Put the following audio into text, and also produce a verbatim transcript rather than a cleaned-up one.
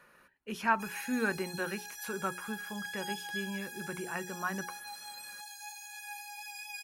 Ich habe für den Bericht zur Überprüfung der Richtlinie über die allgemeine